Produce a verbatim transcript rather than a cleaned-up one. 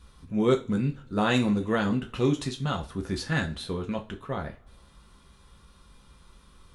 The workman, lying on the ground, closed his mouth with his hand so as not to cry.